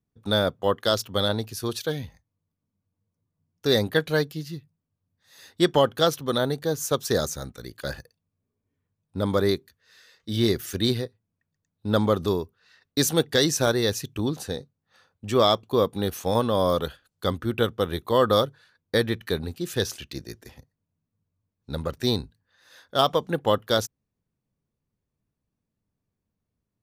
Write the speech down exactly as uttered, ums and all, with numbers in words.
اپنا پوڈکاسٹ بنانے کی سوچ رہے ہیں تو اینکر ٹرائی کیجیے۔ یہ پوڈکاسٹ بنانے کا سب سے آسان طریقہ ہے۔ نمبر ایک، یہ فری ہے۔ نمبر دو، اس میں کئی سارے ایسے ٹولز ہیں جو آپ کو اپنے فون اور کمپیوٹر پر ریکارڈ اور ایڈٹ کرنے کی فیسلٹی دیتے ہیں۔ نمبر تین، آپ اپنے پوڈکاسٹ